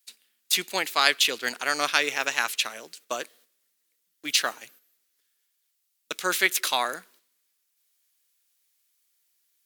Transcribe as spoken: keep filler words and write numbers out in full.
two point five children. I don't know how you have a half child, but we try. The perfect car.